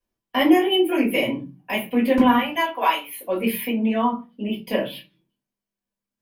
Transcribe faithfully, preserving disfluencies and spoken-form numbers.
Yn yr un flwyddyn, aeth bwyd ymlaen â'r gwaith o ddiffinio litr.